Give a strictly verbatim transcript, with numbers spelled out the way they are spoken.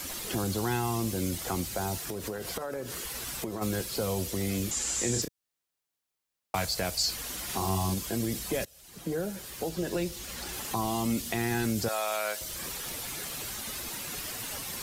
turns around and comes back towards where it started. We run this, so we, in this five steps, um, and we get here, ultimately, um, and uh,